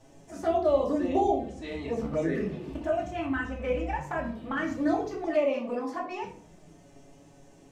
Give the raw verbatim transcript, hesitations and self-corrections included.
Saudoso, sim, bom. Sim, isso, sim. Então eu tinha a imagem dele engraçada, mas não de mulherengo, eu não sabia